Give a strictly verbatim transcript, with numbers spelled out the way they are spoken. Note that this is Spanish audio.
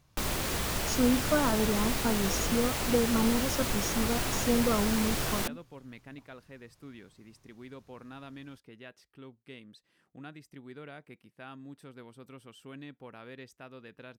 Su hijo Adrián falleció de manera sorpresiva siendo aún muy joven. Creado por Mechanical Head Studios y distribuido por nada menos que Yacht Club Games, una distribuidora que quizá a muchos de vosotros os suene por haber estado detrás